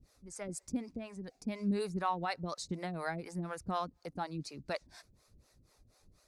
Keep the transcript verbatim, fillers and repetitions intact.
It says ten things, ten moves that all white belts should know, right? Isn't that what it's called? It's on YouTube. But